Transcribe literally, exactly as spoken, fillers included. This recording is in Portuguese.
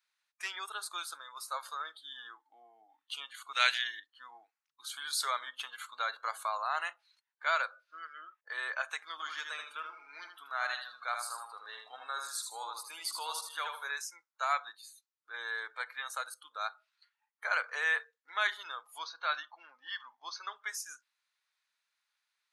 Tem outras coisas também. Você estava falando que o, tinha dificuldade, que o, os filhos do seu amigo tinham dificuldade para falar, né? Cara, uhum. é, a tecnologia está entrando muito na área de educação também, como nas escolas. Tem escolas que já oferecem tablets é, para a criançada estudar. Cara, é, imagina, você tá ali com um livro, você não precisa...